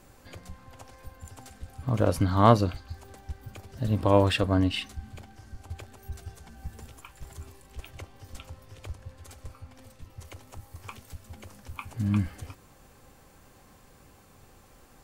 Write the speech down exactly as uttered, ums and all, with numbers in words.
Oh, da ist ein Hase. Ja, den brauche ich aber nicht. Hm.